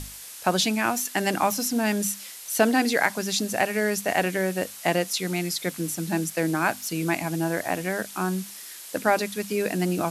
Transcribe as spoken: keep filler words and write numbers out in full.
publishing house. And then also sometimes, sometimes your acquisitions editor is the editor that edits your manuscript, and sometimes they're not. So you might have another editor on the project with you. And then you also